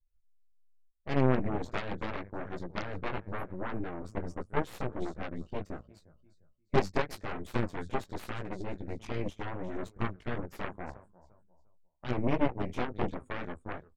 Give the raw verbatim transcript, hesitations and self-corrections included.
Anyone who is diabetic or has a diabetic loved one knows that is the first symptom of having ketones. His Dexcom sensor just decided it needed to be changed early and his pump turned itself off. I immediately jumped into fight or flight.